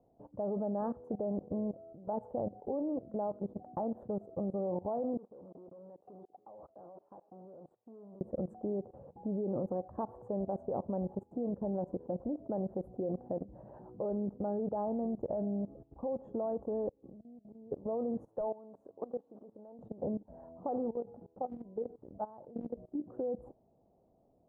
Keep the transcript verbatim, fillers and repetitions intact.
darüber nachzudenken, was für einen unglaublichen Einfluss unsere räumliche Umgebung natürlich auch darauf hat, wie wir uns fühlen, wie es uns geht, wie wir in unserer Kraft sind, was wir auch manifestieren können, was wir vielleicht nicht manifestieren können. Und Marie Diamond ähm, coacht Leute wie die Rolling Stones, unterschiedliche Menschen in Hollywood von bis, war in The Secret,